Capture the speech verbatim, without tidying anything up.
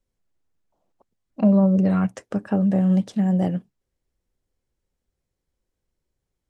Olabilir artık bakalım ben onu ikna ederim.